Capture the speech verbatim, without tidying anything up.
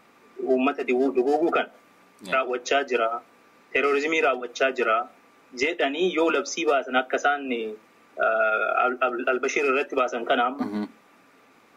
uummata dhuguu kan raawwachaa jira, terrorizimii raawwachaa jira jedhanii yoo labsii baasan akka isaan albashir irratti baasan kana amma